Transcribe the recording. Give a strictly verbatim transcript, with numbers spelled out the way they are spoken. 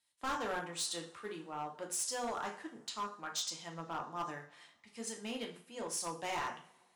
Father understood pretty well, but still I couldn't talk much to him about Mother because it made him feel so bad.